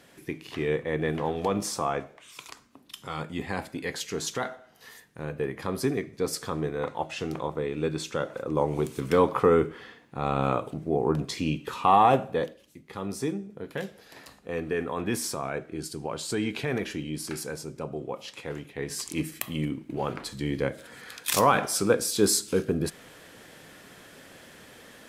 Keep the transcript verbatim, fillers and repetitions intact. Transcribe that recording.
thick here, and then on one side uh, you have the extra strap uh, that it comes in. It does come in an option of a leather strap along with the Velcro uh, warranty card that it comes in, okay? And then on this side is the watch. So you can actually use this as a double watch carry case if you want to do that. All right, so let's just open this.